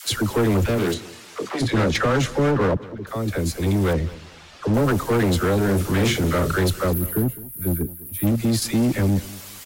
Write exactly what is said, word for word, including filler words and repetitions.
This recording with others, but please do not charge for it or alter the contents in any way. For more recordings or other information about Grace Bible Church, visit G B C M